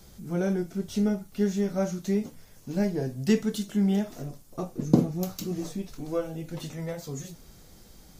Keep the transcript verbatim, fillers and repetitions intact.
Voilà le petit meuble que j'ai rajouté. Là, il y a des petites lumières. Alors, hop, je vais voir tout de suite. Voilà, les petites lumières sont juste...